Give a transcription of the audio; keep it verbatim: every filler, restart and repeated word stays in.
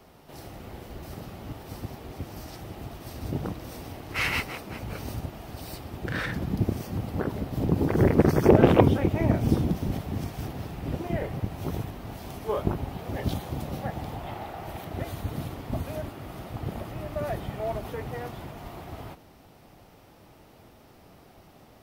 Shake hands.